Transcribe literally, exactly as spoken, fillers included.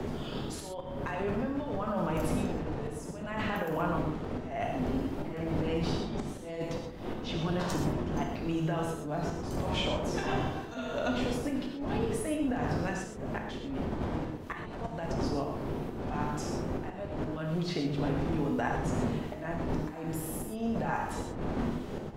So I remember one of my team members, when I had a one-on-one with her, and then she said she wanted to be like me, that was the stop short. She was thinking, why are you saying that? And I said, actually, I thought that as well. But I heard the one who changed my view on that. And I'm, I'm seeing that